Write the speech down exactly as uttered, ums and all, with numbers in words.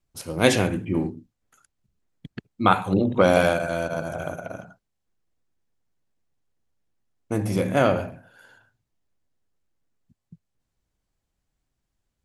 Secondo me ce n'è di più, ma comunque eh, ventisei, eh, vabbè.